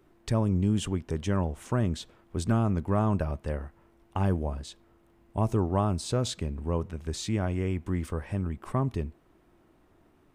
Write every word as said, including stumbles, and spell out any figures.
telling Newsweek that General Franks was not on the ground out there. I was. Author Ron Suskind wrote that the C I A briefer Henry Crumpton